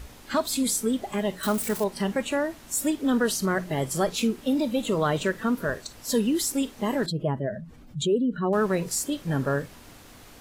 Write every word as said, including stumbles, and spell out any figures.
Helps you sleep at a comfortable temperature? Sleep Number smart beds let you individualize your comfort, so you sleep better together. J D Power ranks Sleep Number